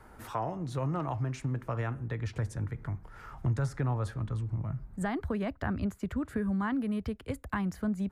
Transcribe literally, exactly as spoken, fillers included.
Frauen, sondern auch Menschen mit Varianten der Geschlechtsentwicklung. Und das ist genau, was wir untersuchen wollen. Sein Projekt am Institut für Humangenetik ist eins von sieben